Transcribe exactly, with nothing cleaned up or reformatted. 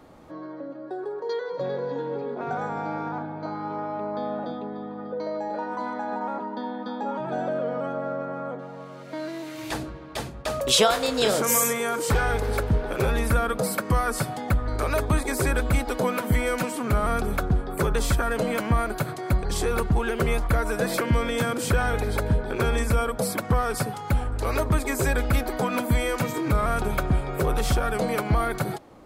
Johnny News. Analisar o que se passa. Não dá pra esquecer a quinta quando viemos do nada. Vou deixar a minha marca. Deixa de pulha a minha casa, deixa-me alinhar os chagas. Analisar o que se passa. Não dá pra esquecer a quinta quando viemos do nada. Vou deixar a minha marca.